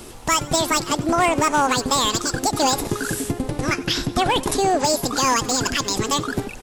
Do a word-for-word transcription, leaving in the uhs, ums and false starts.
But there's like a more level right there, and I can't get to it. There were two ways to go at the end of the pipe maze, weren't there?